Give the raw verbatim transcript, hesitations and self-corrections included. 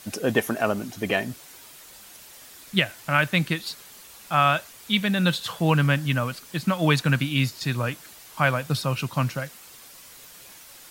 a different element to the game. Yeah, and I think it's uh, even in a tournament, you know, it's it's not always going to be easy to like highlight the social contract.